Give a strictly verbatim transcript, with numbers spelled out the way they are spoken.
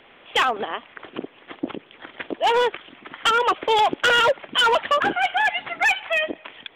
Down there. Uh, ow, my foot. Ow! Ow, I can't. Oh my God, it's a rapist!